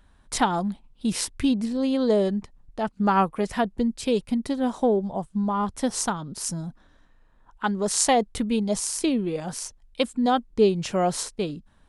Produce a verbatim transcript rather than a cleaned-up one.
tongue, he speedily learned that Margaret had been taken to the home of Martha Sampson and was said to be in a serious, if not dangerous, state.